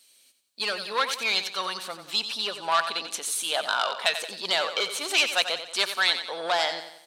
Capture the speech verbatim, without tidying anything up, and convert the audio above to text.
you know, your experience going from V P of marketing to C M O, because, you know, it seems like it's like a different lens